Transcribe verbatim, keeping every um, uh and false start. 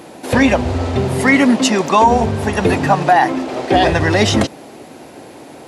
Freedom. Freedom to go, freedom to come back. Okay. When the relationship